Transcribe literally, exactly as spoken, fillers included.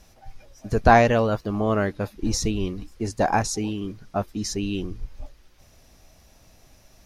The title of the monarch of Iseyin is the Aseyin of Iseyin.